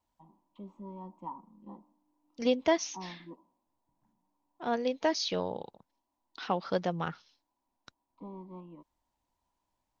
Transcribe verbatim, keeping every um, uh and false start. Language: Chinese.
就是要讲要，Lindas，呃呃，Lindas 有好喝的吗？对对对有。